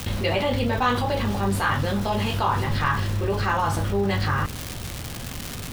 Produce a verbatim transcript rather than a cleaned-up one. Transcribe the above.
เดี๋ยวให้ทางทีมแม่บ้านเข้าไปทำความสะอาดเบื้องต้นให้ก่อนนะคะคุณลูกค้ารอสักครู่นะคะ